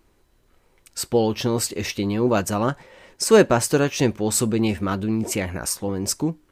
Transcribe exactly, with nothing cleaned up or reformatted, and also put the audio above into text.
Spoločnosť ešte neuvádzala svoje pastoračné pôsobenie v Maduniciach na Slovensku,